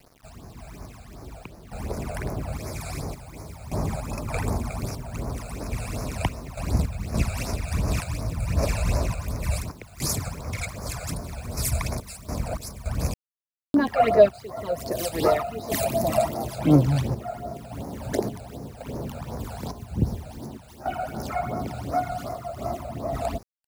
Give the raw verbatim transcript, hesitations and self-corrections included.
I'm not going to go too close to over there. Mm-hmm.